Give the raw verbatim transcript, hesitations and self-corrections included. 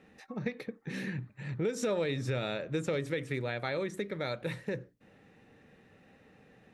Like, this always uh this always makes me laugh. I always think about